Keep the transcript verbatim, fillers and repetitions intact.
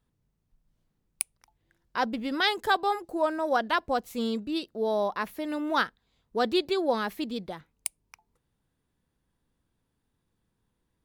Abibiman kabɔmkuo no wɔda pɔtee bi wɔ afe no mu a wɔdedi wɔn afe dida.